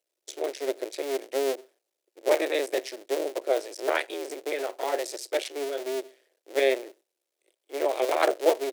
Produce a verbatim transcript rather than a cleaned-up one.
just want you to continue to do what it is that you do, because it's not easy being an artist, especially when we, when, you know, a lot of what we